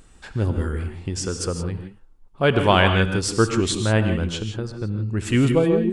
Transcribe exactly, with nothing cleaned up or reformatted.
Melbury, he said suddenly, I divine that this virtuous man you mentioned has been refused by you?